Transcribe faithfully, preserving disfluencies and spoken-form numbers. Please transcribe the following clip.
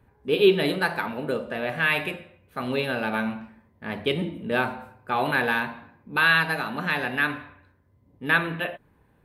Để im này chúng ta cộng cũng được, tại vì hai cái phần nguyên là, là bằng à, chín được không? Cộng này là ba ta cộng với hai là năm. năm